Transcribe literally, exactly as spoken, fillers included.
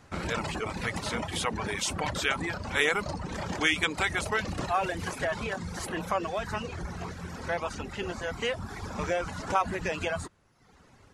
Adam, she's going to take us into some of their spots out here. Hey Adam, where are you going to take us, bro? Island, just out here, just in front of Waitangi. Grab us some kinners out there. We'll go over to Tāpeka and get us